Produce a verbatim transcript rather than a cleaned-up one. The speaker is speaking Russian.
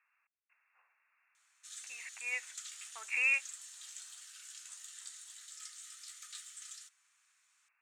Кис-кис, молчи.